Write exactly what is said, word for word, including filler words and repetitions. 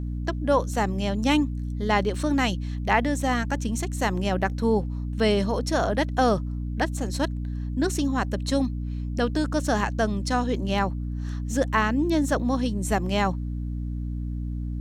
tốc độ giảm nghèo nhanh là địa phương này đã đưa ra các chính sách giảm nghèo đặc thù về hỗ trợ đất ở, đất sản xuất, nước sinh hoạt tập trung, đầu tư cơ sở hạ tầng cho huyện nghèo, dự án nhân rộng mô hình giảm nghèo.